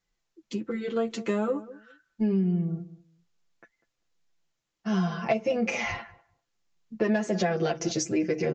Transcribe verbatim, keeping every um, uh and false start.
deeper you'd like to go? Hmm. Oh, I think the message I would love to just leave with your